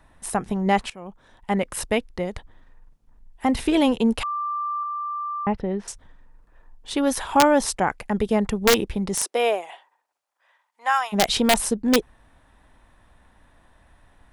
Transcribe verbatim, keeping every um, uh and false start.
something natural and expected, and feeling in matters, she was horror-struck and began to weep in despair, knowing that she must submit